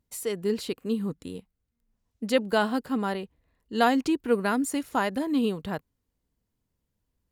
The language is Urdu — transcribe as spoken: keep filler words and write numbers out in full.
اس سے دل شکنی ہوتی ہے جب گاہک ہمارے لائلٹی پروگرام سے فائدہ نہیں اٹھاتے۔